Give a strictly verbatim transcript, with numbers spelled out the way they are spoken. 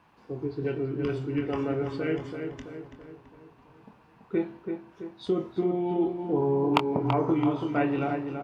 Oke, sudah tulis tujuh tambah website. Okay, okay, okay. So to um, how to use Pagila.